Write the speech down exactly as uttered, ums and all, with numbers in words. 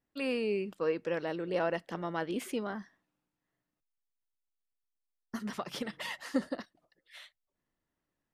Luli, voy, pero la Luli ahora está mamadísima. Anda máquina.